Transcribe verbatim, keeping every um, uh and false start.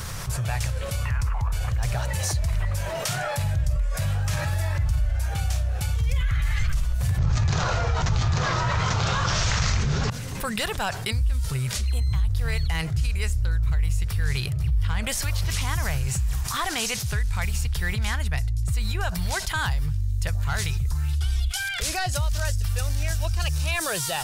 For backup. I got this. Forget about incomplete, inaccurate, and tedious third-party security. Time to switch to Panorays, automated third-party security management, so you have more time to party. Are you guys authorized to film here? What kind of camera is that?